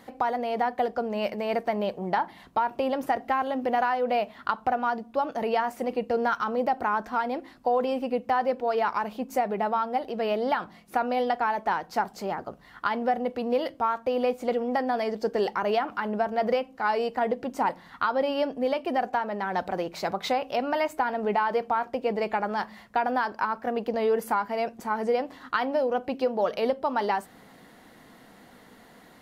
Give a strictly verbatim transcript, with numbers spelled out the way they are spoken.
പല നേതാക്കൾക്കും നേരെ തന്നെ ഉണ്ട്. പാർട്ടിയിലും സർക്കാരിലും പിണറായിയുടെ അപ്രമാദിത്വം, റിയാസിന് കിട്ടുന്ന അമിത പ്രാധാന്യം, കോടിയേക്ക് കിട്ടാതെ പോയ അർഹിച്ച വിടവാങ്ങൽ ഇവയെല്ലാം സമ്മേളന കാലത്ത് ചർച്ചയാകും. അൻവറിന് പിന്നിൽ പാർട്ടിയിലെ ചിലരുണ്ടെന്ന നേതൃത്വത്തിൽ അറിയാം. അൻവറിനെതിരെ കൈ കടുപ്പിച്ചാൽ അവരെയും നിലയ്ക്ക് നിർത്താമെന്നാണ് പ്രതീക്ഷ. പക്ഷേ എം എൽ എ സ്ഥാനം വിടാതെ പാർട്ടിക്കെതിരെ കടന്ന് കടന്ന് ആക്രമിക്കുന്ന ഒരു സാഹചര്യം സാഹചര്യം അൻവർ ഉറപ്പിക്കുമ്പോൾ എളുപ്പമല്ല.